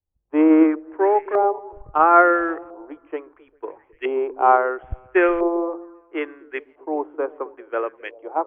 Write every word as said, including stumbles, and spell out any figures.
The programs are reaching people. They are still in the process of development. You have